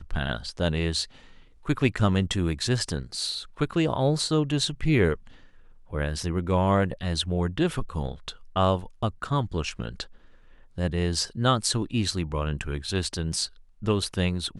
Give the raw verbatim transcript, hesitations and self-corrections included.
pass, that is, quickly come into existence, quickly also disappear, whereas they regard as more difficult of accomplishment, that is, not so easily brought into existence, those things